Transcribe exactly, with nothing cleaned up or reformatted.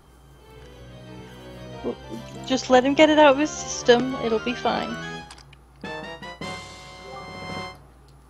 Just let him get it out of his system, it'll be fine.